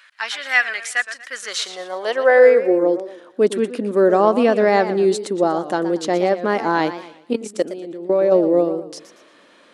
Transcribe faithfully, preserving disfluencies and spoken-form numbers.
I should have an accepted position in the literary world, which would convert all the other avenues to wealth on which I have my eye instantly into royal robes.